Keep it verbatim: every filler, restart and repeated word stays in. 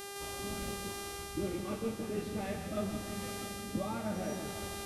जो हिमाचल प्रदेश का एक द्वार है।